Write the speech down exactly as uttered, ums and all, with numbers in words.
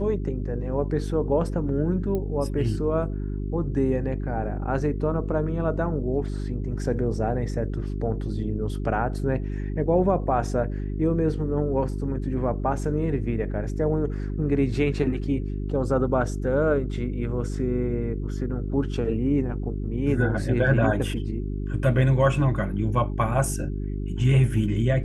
oitenta, né? Ou a pessoa gosta muito, ou a Sim. pessoa odeia, né, cara? A azeitona, pra mim, ela dá um gosto, sim, tem que saber usar, né, em certos pontos de, nos pratos, né? É igual uva passa. Eu mesmo não gosto muito de uva passa nem ervilha, cara. Se tem algum ingrediente ali que, que é usado bastante e você, você não curte ali na comida, Ah, você é evita verdade. pedir. Eu também não gosto não, cara, de uva passa e de ervilha. E